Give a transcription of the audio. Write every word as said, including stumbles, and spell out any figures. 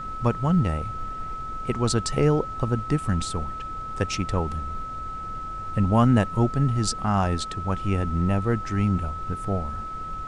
But one day, it was a tale of a different sort that she told him, and one that opened his eyes to what he had never dreamed of before.